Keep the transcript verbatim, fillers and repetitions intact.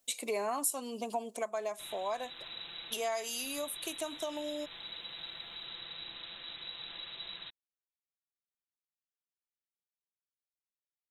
crianças, não tem como trabalhar fora. E aí eu fiquei tentando